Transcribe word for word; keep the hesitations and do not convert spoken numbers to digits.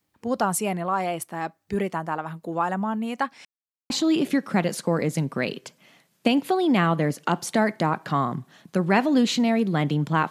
Puhutaan sienilajeista ja pyritään täällä vähän kuvailemaan niitä. Especially if your credit score isn't great. Thankfully now there's Upstart dot com, the revolutionary lending platform